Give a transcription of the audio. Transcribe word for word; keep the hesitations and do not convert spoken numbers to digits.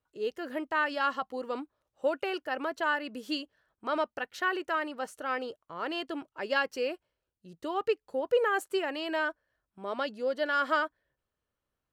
एकघण्टायाः पूर्वं होटेल्कर्मचारिभिः मम प्रक्षालितानि वस्त्राणि आनेतुम् अयाचे, इतोऽपि कोपि नास्ति अनेन मम योजनाः